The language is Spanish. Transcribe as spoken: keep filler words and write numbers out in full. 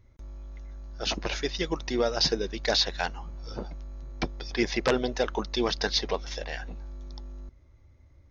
La superficie cultivada se dedica a secano, principalmente al cultivo extensivo de cereal.